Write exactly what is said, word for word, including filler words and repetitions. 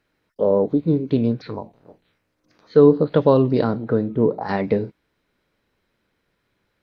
So we can continue now. So first of all, we are going to add